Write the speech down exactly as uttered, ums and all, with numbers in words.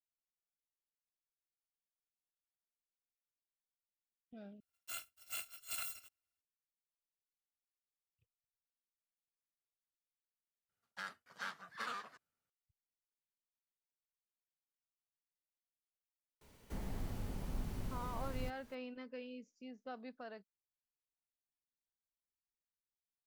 हम्म। हाँ, और यार कहीं ना कहीं इस चीज का भी फर्क।